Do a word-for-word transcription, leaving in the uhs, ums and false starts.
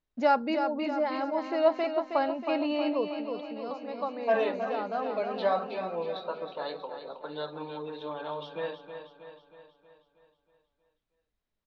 जब भी मूवीज हैं वो सिर्फ एक फन के लिए ही होती होती है, उसमें अरे कॉमेडी ज्यादा होती है। पंजाब की मूवीज का तो क्या ही कहूँ यार, पंजाबी मूवीज जो है ना उसमें